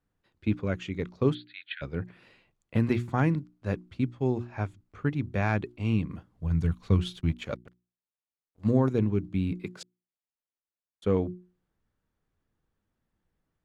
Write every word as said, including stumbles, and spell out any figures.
People actually get close to each other, and they find that people have pretty bad aim when they're close to each other, more than would be ex- so